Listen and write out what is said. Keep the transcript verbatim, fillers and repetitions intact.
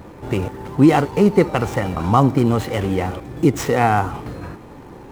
We are eighty percent mountainous area. It's uh,